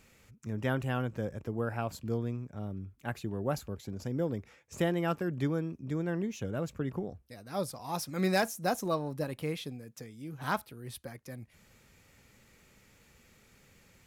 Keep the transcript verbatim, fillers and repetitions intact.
you know, downtown at the at the warehouse building, um, actually where Wes works in the same building, standing out there doing doing their news show. That was pretty cool. Yeah, that was awesome. I mean, that's that's a level of dedication that uh, you have to respect. And